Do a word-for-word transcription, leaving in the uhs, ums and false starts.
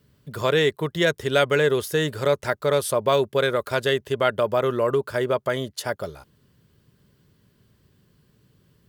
ଘରେ ଏକୁଟିଆ ଥିଲାବେଳେ ରୋଷେଇ ଘର ଥାକର ସବା ଉପରେ ରଖାଯାଇଥିବା ଡବାରୁ ଲଡ଼ୁ ଖାଇବା ପାଇଁ ଇଚ୍ଛା କଲା ।